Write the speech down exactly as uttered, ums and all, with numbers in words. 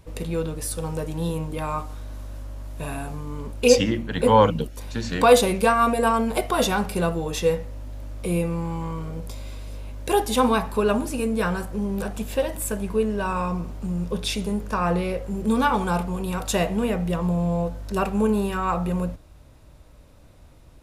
periodo che sono andati in India. ehm, e, Sì, e ricordo. Sì, sì. poi c'è il gamelan e poi c'è anche la voce. Ehm, Però diciamo, ecco, la musica indiana, mh, a differenza di quella mh, occidentale, mh, non ha un'armonia, cioè noi abbiamo l'armonia, abbiamo